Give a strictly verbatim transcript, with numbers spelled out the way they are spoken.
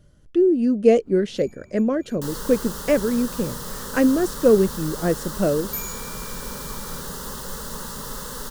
Do you get your shaker and march home as quick as ever you can. I must go with you, I suppose.